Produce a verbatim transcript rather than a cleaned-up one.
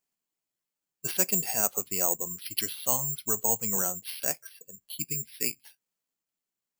The second half of the album features songs revolving around sex and keeping faith.